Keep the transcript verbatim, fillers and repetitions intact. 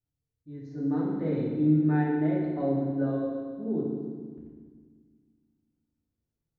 It's Monday in my neck of the woods.